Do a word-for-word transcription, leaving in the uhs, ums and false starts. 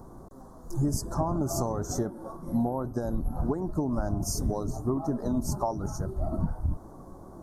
His connoisseurship, more than Winckelmann's, was rooted in scholarship.